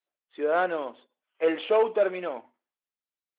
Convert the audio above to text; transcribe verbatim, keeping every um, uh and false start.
Ciudadanos, el show terminó.